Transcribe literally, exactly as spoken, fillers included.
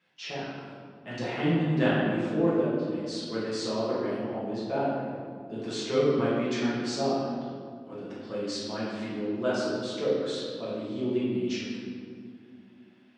chaff, and to hang them down before that place where they saw the rain always battering, that the stroke might be turned aside, or that the place might feel less of the strokes by the yielding nature.